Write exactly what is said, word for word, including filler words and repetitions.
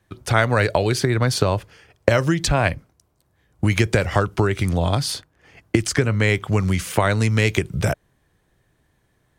time where I always say to myself, every time we get that heartbreaking loss, it's going to make, when we finally make it, that